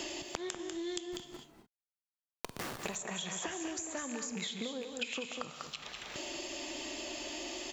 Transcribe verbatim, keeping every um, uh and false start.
Расскажи самую-самую смешную шутку.